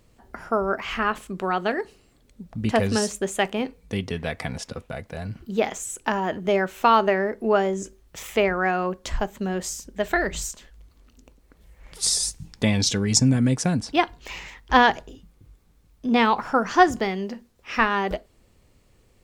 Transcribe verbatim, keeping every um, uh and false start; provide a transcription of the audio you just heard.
her half-brother, because Thutmose the Second. They did that kind of stuff back then. Yes. Uh, their father was Pharaoh Thutmose the First. Stands to reason that makes sense. Yeah. Uh, now, her husband had